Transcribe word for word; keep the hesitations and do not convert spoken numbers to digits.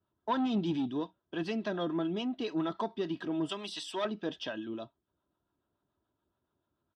Ogni individuo presenta normalmente una coppia di cromosomi sessuali per cellula.